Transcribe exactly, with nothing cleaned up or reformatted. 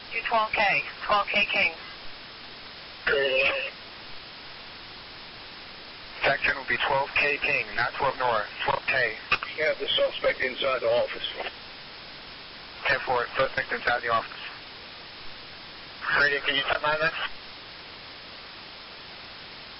two twelve K, twelve K King. Section will be twelve K King, not twelve Nora, twelve K. You have the suspect inside the office. ten four, suspect inside the office. Radio, can you tell my that?